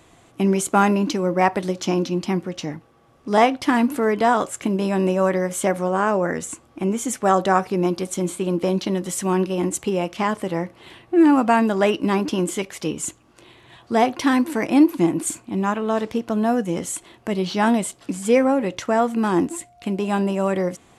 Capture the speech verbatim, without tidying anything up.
in responding to a rapidly changing temperature. Lag time for adults can be on the order of several hours, and this is well documented since the invention of the Swan-Ganz P A catheter, you know, about in the late nineteen sixties. Lag time for infants, and not a lot of people know this, but as young as zero to twelve months, can be on the order of